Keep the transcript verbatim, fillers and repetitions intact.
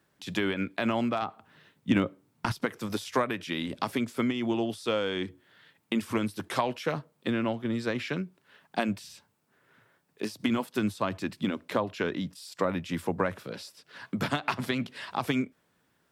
to do. And, and on that, you know, aspect of the strategy, I think for me will also influence the culture in an organization. And it's been often cited, you know, culture eats strategy for breakfast. But I think I think